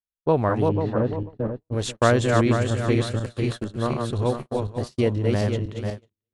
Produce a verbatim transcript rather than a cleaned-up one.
Well, Marty, well, he said, I was surprised the reason her face, her face was not so hopeful as he had imagined.